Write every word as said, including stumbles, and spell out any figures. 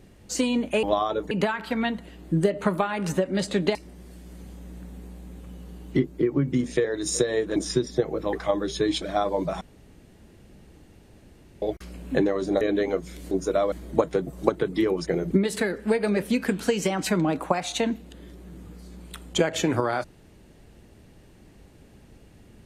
Seen a, a lot of document that provides that Mister De it, it would be fair to say that consistent with a conversation I have on behalf, and there was an understanding of things that I would, what the what the deal was going to be. Mister Wiggum, if you could please answer my question. Objection, harassment.